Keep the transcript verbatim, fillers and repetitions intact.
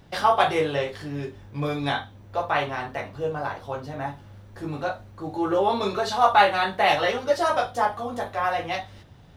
เข้าประเด็นเลยคือมึงอ่ะก็ไปงานแต่งเพื่อนมาหลายคนใช่ไหมคือมึงก็กูกูรู้ว่ามึงก็ชอบไปงานแต่งอะไรมึงก็ชอบแบบจัดกงจัดการอะไรเงี้ย